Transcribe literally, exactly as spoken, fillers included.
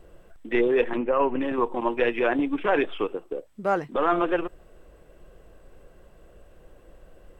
دەیەوێت هەنگاو بنێت وە کۆمەلگای جیهانی گوشاری خسۆتە سەر بەڵام مەگەر